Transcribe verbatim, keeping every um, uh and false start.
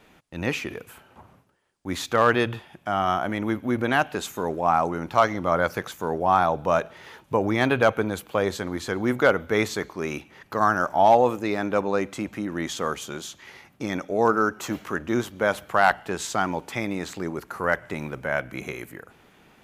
initiative. We started, uh, I mean, we've, we've been at this for a while. We've been talking about ethics for a while, but, but we ended up in this place and we said, we've got to basically garner all of the N double A T P resources in order to produce best practice simultaneously with correcting the bad behavior.